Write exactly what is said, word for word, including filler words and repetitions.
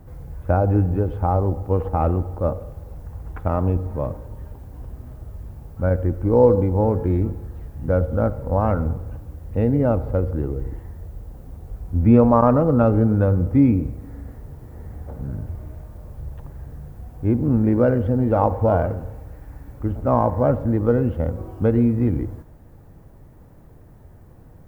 सायुज्य सारूप सारूप Samikva. But a pure devotee does not want any of such levels. Diyamanam nagindanti. Even liberation is offered, Krishna offers liberation very easily.